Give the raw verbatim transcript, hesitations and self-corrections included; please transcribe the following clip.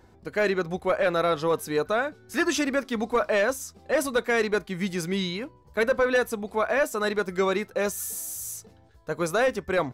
Такая, ребят, буква Н оранжевого цвета. Следующая, ребятки, буква С. С вот такая, ребятки, в виде змеи. Когда появляется буква С, она, ребята, говорит С. Такой, знаете, прям